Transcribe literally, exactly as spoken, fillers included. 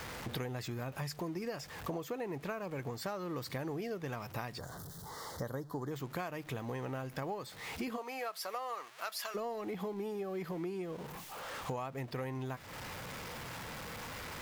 Entró en la ciudad a escondidas, como suelen entrar avergonzados los que han huido de la batalla. El rey cubrió su cara y clamó en alta voz: «¡Hijo mío, Absalón! ¡Absalón, hijo mío, hijo mío!». Joab entró en la